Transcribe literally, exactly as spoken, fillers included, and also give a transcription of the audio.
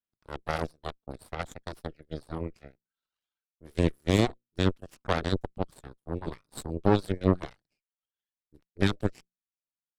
capaz de depois faça essa divisão de viver dentro de quarenta por cento. Vamos lá, são doze mil reais. Dentro de